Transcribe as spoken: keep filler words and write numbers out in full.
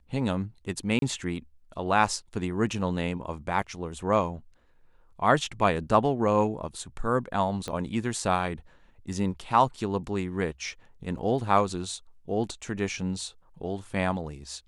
Hingham, its main street, alas for the original name of Bachelor's Row, arched by a double row of superb elms on either side, is incalculably rich in old houses, old traditions, old families.